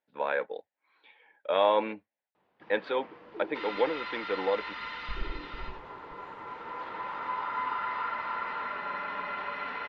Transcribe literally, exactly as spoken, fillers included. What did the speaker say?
viable. Um, and so I think one of the things that a lot of people